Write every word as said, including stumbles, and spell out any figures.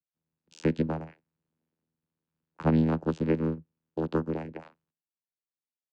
咳払い。髪がこすれる音ぐらいだ。